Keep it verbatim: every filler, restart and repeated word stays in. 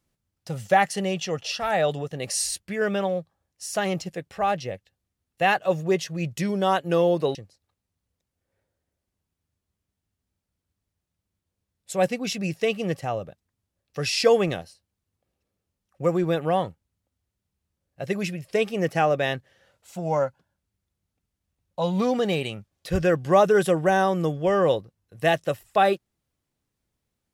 to vaccinate your child with an experimental scientific project, that of which we do not know the solutions. So I think we should be thanking the Taliban for showing us where we went wrong. I think we should be thanking the Taliban for illuminating to their brothers around the world that the fight